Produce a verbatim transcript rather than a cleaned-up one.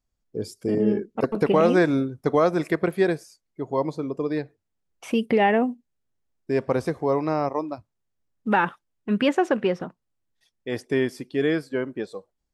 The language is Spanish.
Mm, Este, ¿te, te ok, acuerdas del, te acuerdas del qué prefieres que jugamos el otro día? sí, claro. ¿Te parece jugar una ronda? Va. ¿Empiezas o empiezo? Este, si quieres, yo empiezo.